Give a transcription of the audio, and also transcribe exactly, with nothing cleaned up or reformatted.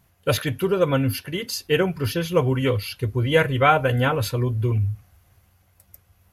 L'escriptura de manuscrits era un procés laboriós que podia arribar a danyar la salut d'un.